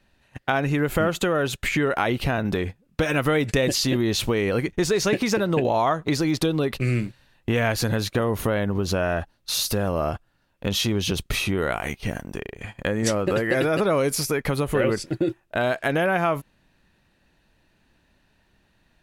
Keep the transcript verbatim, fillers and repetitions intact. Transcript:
and he refers to her as pure eye candy, but in a very dead serious way. Like it's, it's like he's in a noir. He's like he's doing like, mm. yes, and his girlfriend was uh, Stella, and she was just pure eye candy. And you know, like I, I don't know, it's just it comes up very weird. Uh, and then I have